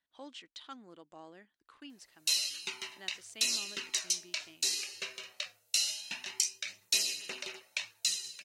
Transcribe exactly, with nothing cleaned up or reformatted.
"Hold your tongue, little baller, the queen's coming." And at the same moment the queen bee came.